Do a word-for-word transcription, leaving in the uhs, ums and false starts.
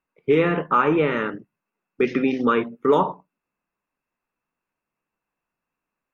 Here I am between my flock